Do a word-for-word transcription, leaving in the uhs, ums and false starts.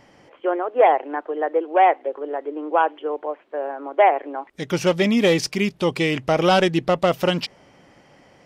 odierna, quella del web, quella del linguaggio postmoderno. Ecco, su Avvenire è scritto che il parlare di Papa Francesco